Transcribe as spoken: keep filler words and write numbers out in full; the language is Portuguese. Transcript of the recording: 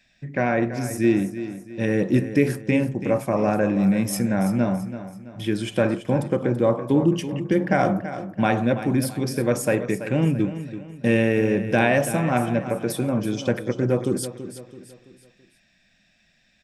Ficar e dizer é, e ter tempo para falar ali, né? Ensinar. Não. Jesus está ali pronto para perdoar todo tipo de pecado, mas não é por isso que você vai sair pecando, é, dar essa margem, né, para a pessoa. Não, Jesus está aqui para perdoar todos.